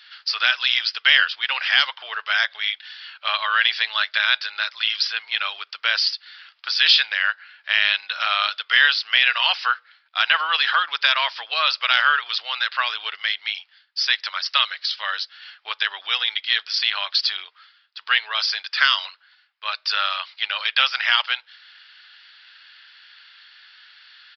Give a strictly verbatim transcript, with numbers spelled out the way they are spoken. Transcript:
So that leaves the Bears. We don't have a quarterback we uh, or anything like that, and that leaves them, you know, with the best position there. And uh, the Bears made an offer. I never really heard what that offer was, but I heard it was one that probably would have made me sick to my stomach as far as what they were willing to give the Seahawks to to bring Russ into town. But, uh, you know, it doesn't happen.